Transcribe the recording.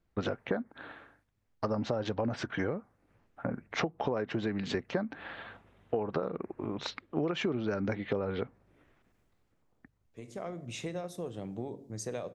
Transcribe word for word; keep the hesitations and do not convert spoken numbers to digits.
olacakken adam sadece bana sıkıyor. Yani çok kolay çözebilecekken orada uğraşıyoruz yani dakikalarca. Peki abi bir şey daha soracağım. Bu mesela